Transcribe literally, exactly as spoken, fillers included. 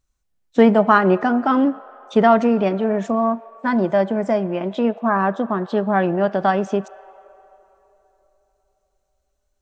所以的话，你刚刚提到这一点，就是说，那你的就是在语言这一块儿啊，租房这一块儿有没有得到一些